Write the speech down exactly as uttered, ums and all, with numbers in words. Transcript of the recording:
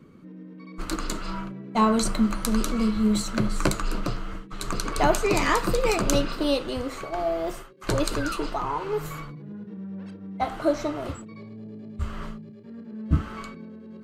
That was completely useless. That was an accident making it useless. Wasting two bombs. That potion was